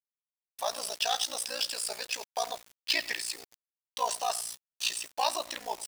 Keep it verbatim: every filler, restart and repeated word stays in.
Това да означава, че на следващия съвет ще отпаднат четири сила. Тоест аз ще си пазя три моци,